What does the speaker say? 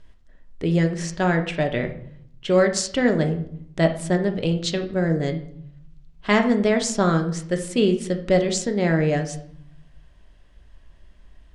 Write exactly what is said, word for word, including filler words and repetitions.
The young star-treader, George Sterling, that son of ancient Merlin, have in their songs the seeds of better scenarios